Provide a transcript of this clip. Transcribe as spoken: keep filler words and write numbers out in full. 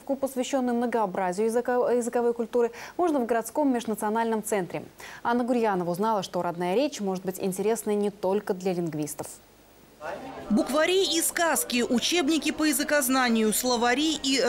посвященную многообразию языковой культуры, можно в городском межнациональном центре. Анна Гурьянова узнала, что родная речь может быть интересной не только для лингвистов. Буквари и сказки, учебники по языкознанию, словари и